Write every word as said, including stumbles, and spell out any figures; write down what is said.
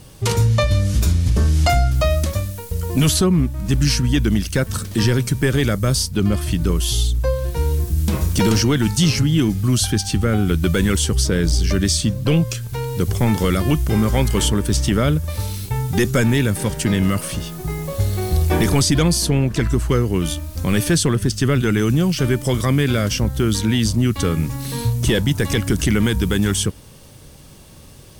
Nous sommes début juillet deux mille quatre et j'ai récupéré la basse de Murphy Doss, qui doit jouer le dix juillet au Blues Festival de Bagnols-sur-Cèze. Je décide donc de prendre la route pour me rendre sur le festival, dépanner l'infortuné Murphy. Les coïncidences sont quelquefois heureuses. En effet, sur le festival de Léognan, j'avais programmé la chanteuse Liz Newton, qui habite à quelques kilomètres de Bagnols-sur-Cèze.